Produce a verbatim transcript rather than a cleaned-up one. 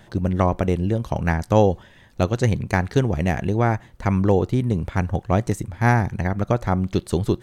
คือมันรอประเด็นเรื่องของ NATO เราก็จะเห็นการเคลื่อนไหวเนี่ยเรียกว่าทำโลที่ หนึ่งพันหกร้อยเจ็ดสิบห้า นะครับแล้วก็ทำจุดสูงสุด